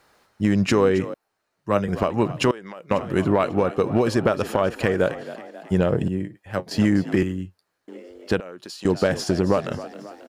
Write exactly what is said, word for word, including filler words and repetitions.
you enjoy, enjoy running the five. Well, joy might not be the right word, but what is it about the five K that, you know, you helps you be, you know, just your best as a runner?